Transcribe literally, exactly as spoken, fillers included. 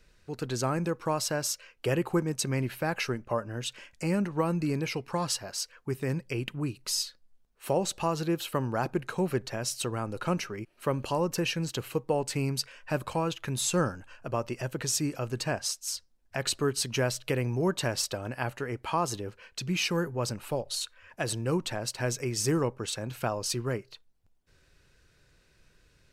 to design their process, get equipment to manufacturing partners, and run the initial process within eight weeks. False positives from rapid COVID tests around the country, from politicians to football teams, have caused concern about the efficacy of the tests. Experts suggest getting more tests done after a positive to be sure it wasn't false, as no test has a zero percent fallacy rate.